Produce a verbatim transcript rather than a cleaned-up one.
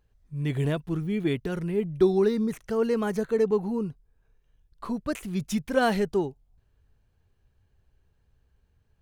निघण्यापूर्वी वेटरने डोळे मिचकावले माझ्याकडे बघून. खूपच विचित्र आहे तो.